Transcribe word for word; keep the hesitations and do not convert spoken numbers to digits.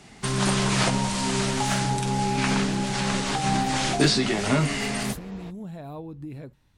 This again, huh? Sem nenhum real de